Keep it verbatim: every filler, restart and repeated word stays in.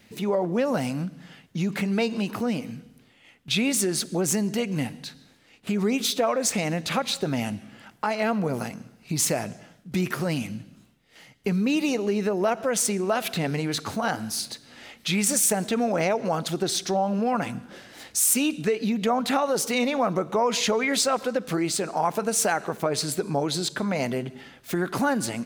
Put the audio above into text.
If you are willing, you can make me clean. Jesus was indignant. He reached out his hand and touched the man. I am willing, he said, be clean. Immediately the leprosy left him and he was cleansed. Jesus sent him away at once with a strong warning. See that you don't tell this to anyone, but go show yourself to the priest and offer the sacrifices that Moses commanded for your cleansing,